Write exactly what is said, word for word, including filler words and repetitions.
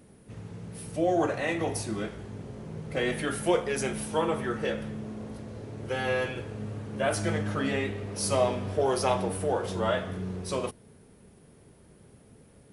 forward angle to it, okay, if your foot is in front of your hip, then that's going to create some horizontal force, right? So the